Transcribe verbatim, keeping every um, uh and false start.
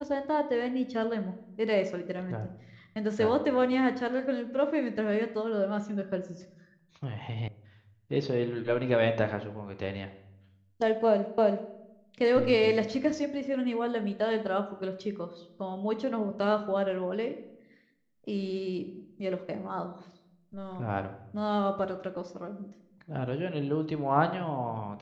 sentate, ven y charlemos. Era eso, literalmente. Claro, Entonces vos claro. te ponías a charlar con el profe mientras veías todo lo demás haciendo ejercicio. Eso es la única ventaja, supongo que tenía. Tal cual, cual. Creo Sí, que las sí. chicas siempre hicieron igual la mitad del trabajo que los chicos. Como mucho nos gustaba jugar al vóley y, y a los quemados. No, Claro. no daba para otra cosa realmente. Claro, yo en el último año